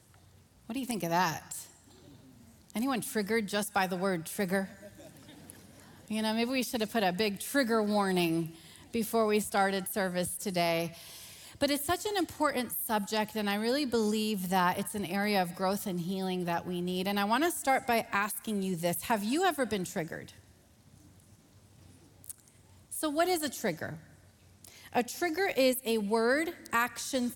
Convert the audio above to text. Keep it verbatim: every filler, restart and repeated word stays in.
What do you think of that? Anyone triggered just by the word trigger? You know, maybe we should have put a big trigger warning before we started service today. But it's such an important subject, and I really believe that it's an area of growth and healing that we need. And I want to start by asking you this. Have you ever been triggered? So what is a trigger? A trigger is a word, action,